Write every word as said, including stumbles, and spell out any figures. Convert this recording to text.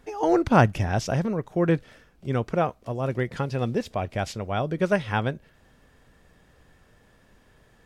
my own podcast. I haven't recorded, you know, put out a lot of great content on this podcast in a while because I haven't